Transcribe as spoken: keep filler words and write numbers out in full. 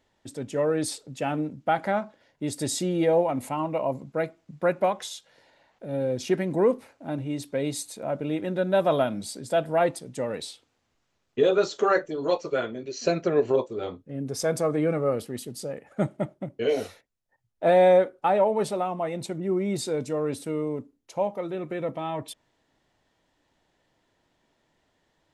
Mister Joris Jan Bakker. He's the C E O and founder of Breadbox uh, Shipping Group, and he's based, I believe, in the Netherlands. Is that right, Joris? Yeah, that's correct, in Rotterdam, in the center of Rotterdam. In the center of the universe, we should say. Yeah. Uh, I always allow my interviewees, uh, Joris, to talk a little bit about